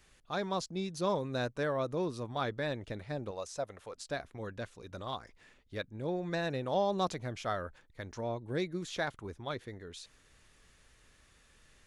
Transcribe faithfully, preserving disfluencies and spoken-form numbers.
I must needs own that there are those of my band can handle a seven-foot staff more deftly than I, yet no man in all Nottinghamshire can draw a grey goose shaft with my fingers.